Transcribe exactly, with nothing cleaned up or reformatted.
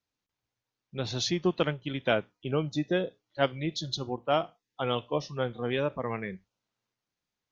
Necessito tranquil·litat i no em gite cap nit sense portar en el cos una enrabiada permanent.